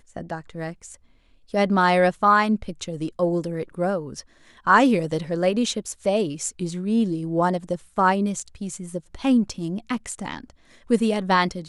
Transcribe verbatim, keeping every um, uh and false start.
said Doctor X. "You admire a fine picture the older it grows. I hear that her ladyship's face is really one of the finest pieces of painting extant, with the advantage